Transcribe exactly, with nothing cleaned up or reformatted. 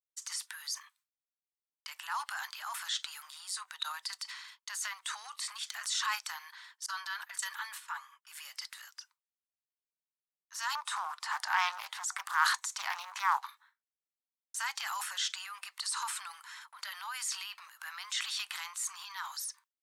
des Bösen. Der Glaube an die Auferstehung Jesu bedeutet, dass sein Tod nicht als Scheitern, sondern als ein Anfang gewertet wird. Sein Tod hat allen etwas gebracht, die an ihn glauben. Seit der Auferstehung gibt es Hoffnung und ein neues Leben über menschliche Grenzen hinaus.